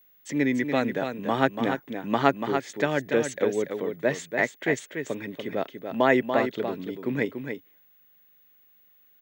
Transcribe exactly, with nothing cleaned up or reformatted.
ꯁꯤꯡꯒꯅꯤ ꯅꯤꯄꯥꯟꯗ ꯃꯍꯥꯛꯅ ꯃꯍꯥꯛꯄꯨ Stardust award four best actress ꯐꯪꯍꯟꯈꯤꯕ ꯃꯥꯏ ꯄꯥꯛꯂꯕ ꯃꯤ ꯀꯨꯝꯍꯩ